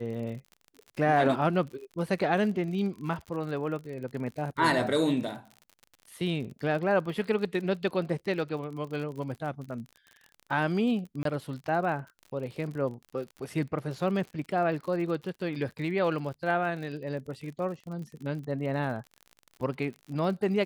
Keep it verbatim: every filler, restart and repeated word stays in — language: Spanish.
Eh, claro, Bueno, ahora no, o sea que ahora entendí más por donde vos lo que, lo que me estabas ah, la preguntando. pregunta. Sí, claro, claro, pues yo creo que te- no te contesté lo que, vos- lo que lo que me estabas preguntando. A mí me resultaba, por ejemplo, pu- pues, si el profesor me explicaba el código de todo esto y lo escribía o lo mostraba en el, en el proyector, yo no, ent- no entendía nada, porque no entendía